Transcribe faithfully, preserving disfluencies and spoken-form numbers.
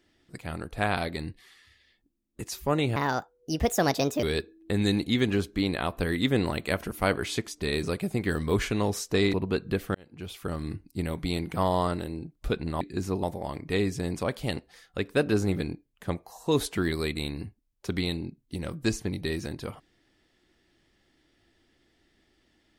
the counter tag. And it's funny how wow. you put so much into it. And then even just being out there, even like after five or six days, like I think your emotional state a little bit different just from, you know, being gone and putting all, is a lot of long days in. So I can't, like, that doesn't even come close to relating to being, you know, this many days into